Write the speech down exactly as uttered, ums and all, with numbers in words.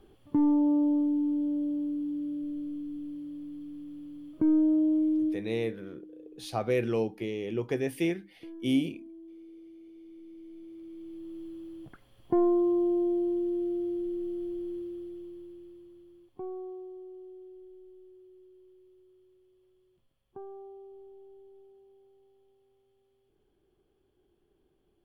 Tener, saber lo que, lo que decir y